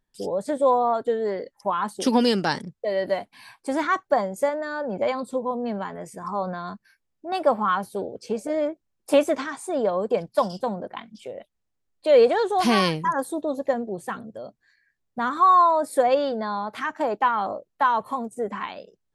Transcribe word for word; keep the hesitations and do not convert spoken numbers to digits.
我是说就是滑鼠触控面板，对对对，就是它本身呢，你在用触控面板的时候呢，那个滑鼠其实其实它是有一点重重的感觉，就也就是说 它, 它的速度是跟不上的，然后所以呢，它可以到到控制台